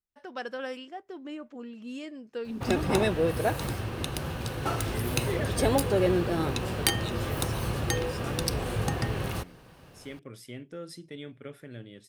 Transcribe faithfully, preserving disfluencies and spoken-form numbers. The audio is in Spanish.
gato para todo el gato medio pulguiento. 재미 뭐였더라? 제목도 모르겠는데. cien por ciento sí tenía un profe en la universidad.